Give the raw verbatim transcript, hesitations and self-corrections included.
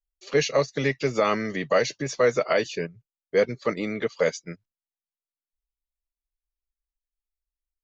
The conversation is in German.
Frisch ausgelegte Samen wie beispielsweise Eicheln werden von ihnen gefressen.